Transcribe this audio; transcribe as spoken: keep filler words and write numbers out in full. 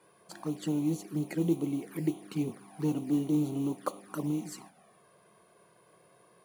Culture is incredibly addictive. Their buildings look amazing.